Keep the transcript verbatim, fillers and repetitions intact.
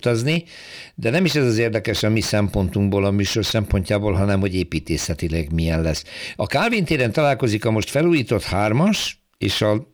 utazni, de nem is ez az érdekes a mi szempontunkból, a műsor szempontjából, hanem hogy építészetileg milyen lesz. A Kálvin téren találkozik a most felújított hármas, és a